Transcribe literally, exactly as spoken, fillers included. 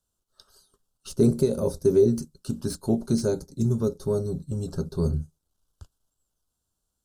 Ich denke, auf der Welt gibt es grob gesagt Innovatoren und Imitatoren.